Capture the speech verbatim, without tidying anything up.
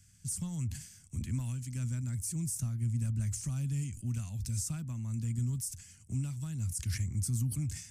Frauen. Und immer häufiger werden Aktionstage wie der Black Friday oder auch der Cyber Monday genutzt, um nach Weihnachtsgeschenken zu suchen.